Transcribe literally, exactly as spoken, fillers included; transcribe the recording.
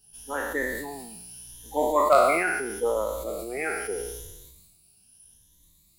nós temos um comportamento do movimento